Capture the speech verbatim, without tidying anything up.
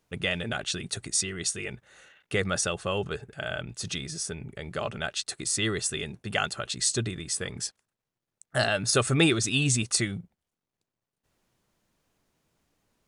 again and actually took it seriously and gave myself over um, to Jesus and, and God and actually took it seriously and began to actually study these things. Um, so for me, it was easy to